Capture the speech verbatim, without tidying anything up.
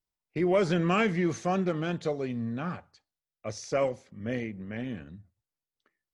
He was, in my view, fundamentally not a self-made man.